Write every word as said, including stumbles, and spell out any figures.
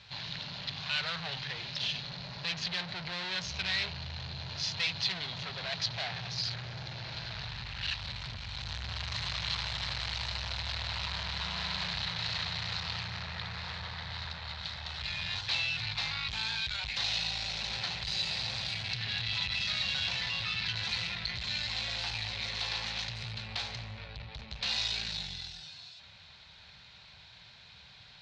at our homepage. Thanks again for joining us today. Stay tuned for the next pass.